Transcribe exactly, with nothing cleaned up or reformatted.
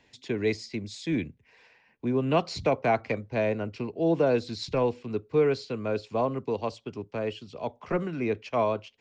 to arrest him soon. We will not stop our campaign until all those who stole from the poorest and most vulnerable hospital patients are criminally charged